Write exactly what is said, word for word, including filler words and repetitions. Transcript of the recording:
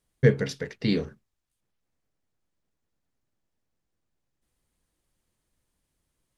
de perspectiva.